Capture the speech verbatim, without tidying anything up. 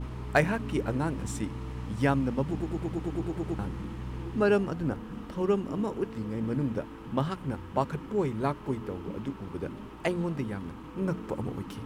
ꯑꯩꯍꯥꯛꯀꯤ ꯑꯉꯥꯡ ꯑꯁꯤ ꯌꯥꯝꯅ ꯃꯕꯨꯛ ꯅꯥꯜꯂꯤ, ꯃꯔꯝ ꯑꯗꯨꯅ ꯊꯧꯔꯝ ꯑꯃ ꯎꯠꯂꯤꯉꯩ ꯃꯅꯨꯡꯗ ꯃꯍꯥꯛꯅ ꯄꯥꯈꯠꯄꯣꯏ ꯂꯥꯛꯄꯣꯏ ꯇꯧꯕ ꯑꯗꯨ ꯎꯕꯗ ꯑꯩꯉꯣꯟꯗ ꯌꯥꯝꯅ ꯉꯛꯄ ꯑꯃ ꯑꯣꯏꯈꯤ ꯫